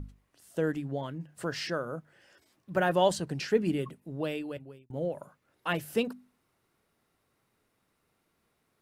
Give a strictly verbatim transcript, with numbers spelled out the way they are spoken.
thirty-one for sure, but I've also contributed way, way, way more. I think